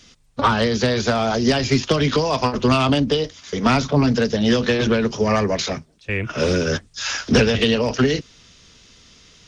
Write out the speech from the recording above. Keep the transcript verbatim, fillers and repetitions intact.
Ah, es, es, ya es histórico, afortunadamente, y más con lo entretenido que es ver jugar al Barça. Sí. Eh, desde que llegó Flick,